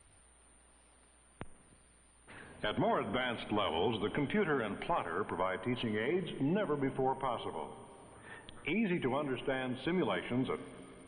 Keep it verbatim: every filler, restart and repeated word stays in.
At more advanced levels, the computer and plotter provide teaching aids never before possible. Easy to understand simulations at